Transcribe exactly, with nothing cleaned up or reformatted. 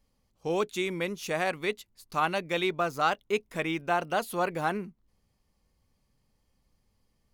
ਹੋ ਚੀ ਮਿਨ੍ਹ ਸ਼ਹਿਰ ਵਿੱਚ ਸਥਾਨਕ ਗਲੀ ਬਾਜ਼ਾਰ ਇੱਕ ਖ਼ਰੀਦਦਾਰ ਦਾ ਸਵਰਗ ਹਨ।